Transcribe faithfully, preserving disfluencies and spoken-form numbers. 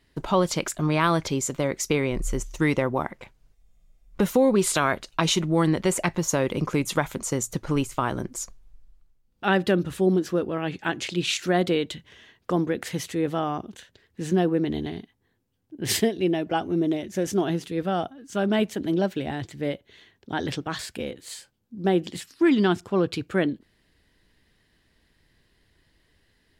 the politics and realities of their experiences through their work. Before we start, I should warn that this episode includes references to police violence. I've done performance work where I actually shredded Gombrich's History of Art. There's no women in it. There's certainly no black women in it, so it's not a history of art. So I made something lovely out of it, like little baskets. Made this really nice quality print.